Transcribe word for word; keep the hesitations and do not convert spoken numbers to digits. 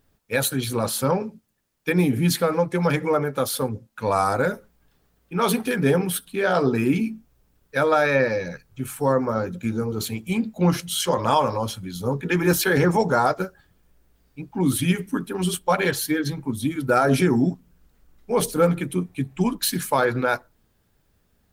essa legislação, tendo em vista que ela não tem uma regulamentação clara, e nós entendemos que a lei ela é, de forma, digamos assim, inconstitucional na nossa visão, que deveria ser revogada, inclusive por termos os pareceres, inclusive, da A G U, mostrando que, tu, que tudo que se faz na